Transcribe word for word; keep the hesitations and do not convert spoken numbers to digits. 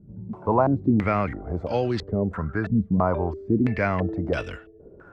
The lasting value has always come from business rivals sitting down together.